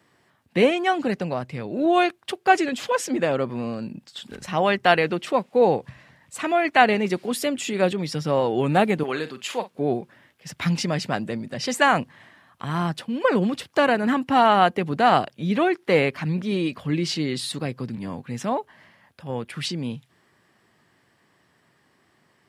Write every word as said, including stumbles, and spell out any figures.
매년 그랬던 것 같아요. 오월 초까지는 추웠습니다, 여러분. 사월 달에도 추웠고 삼월 달에는 이제 꽃샘추위가 좀 있어서 워낙에도 원래도 추웠고 그래서 방심하시면 안 됩니다. 실상 아 정말 너무 춥다라는 한파 때보다 이럴 때 감기 걸리실 수가 있거든요. 그래서 더 조심히